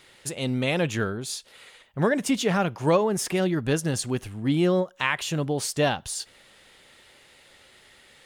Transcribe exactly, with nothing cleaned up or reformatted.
and managers. And we're going to teach you how to grow and scale your business with real actionable steps.